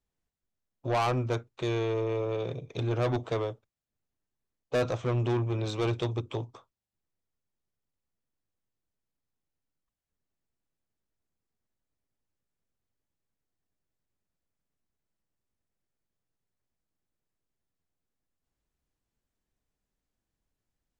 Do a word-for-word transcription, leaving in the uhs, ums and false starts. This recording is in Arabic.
وعندك آه، الإرهاب والكباب. التلات أفلام دول بالنسبة لي توب التوب.